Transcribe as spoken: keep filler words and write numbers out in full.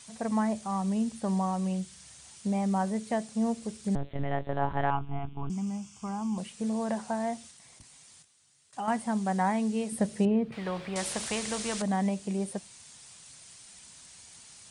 फरमाए आमीन सुम्मा आमीन। मैं माज़रत चाहती हूँ, कुछ दिनों से मेरा गला हराम है, बोलने में थोड़ा मुश्किल हो रहा है। आज हम बनाएंगे सफ़ेद लोबिया। सफ़ेद लोबिया बनाने के लिए सब